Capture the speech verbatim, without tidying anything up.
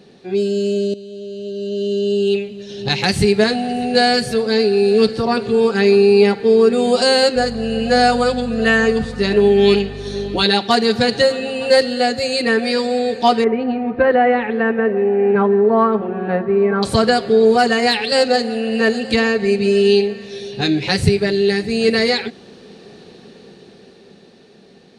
أحسب الناس أن يتركوا أن يقولوا آمنا وهم لا يفتنون ولقد فتنا الذين من قبلهم فليعلمن الله الذين صدقوا وليعلمن الكاذبين أم حسب الذين يعلمون